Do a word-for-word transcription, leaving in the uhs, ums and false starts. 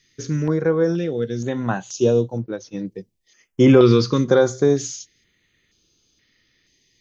¿Eres muy rebelde o eres demasiado complaciente? Y los dos contrastes